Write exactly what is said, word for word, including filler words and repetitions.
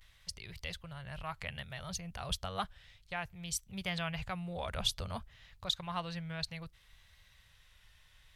yhteiskunnallinen rakenne meillä on siinä taustalla ja että mis, miten se on ehkä muodostunut, koska mä halusin myös niinku